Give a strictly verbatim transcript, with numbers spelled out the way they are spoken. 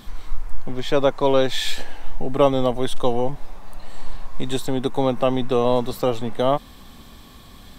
Wysiada koleś ubrany na wojskowo. Idzie z tymi dokumentami do, do strażnika.